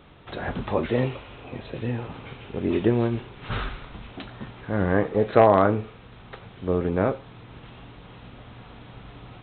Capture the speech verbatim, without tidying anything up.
Do I have it plugged in? Yes, I do. What are you doing? Alright, it's on. Loading up.